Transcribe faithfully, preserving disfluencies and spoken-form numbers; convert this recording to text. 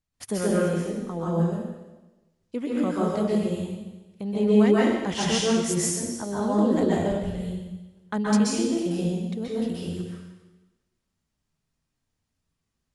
After a while, he recovered again, and they went a short distance along the level plain until they came to a cave.